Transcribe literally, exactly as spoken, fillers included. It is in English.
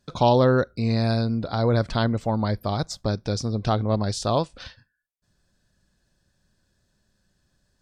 the caller and I would have time to form my thoughts. But uh, since I'm talking about myself,